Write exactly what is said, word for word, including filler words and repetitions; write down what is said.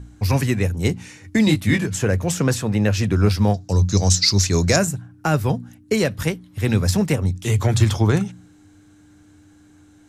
En janvier dernier, une étude sur la consommation d'énergie de logement, en l'occurrence chauffée au gaz, avant et après rénovation thermique. Et qu'ont-ils trouvé ?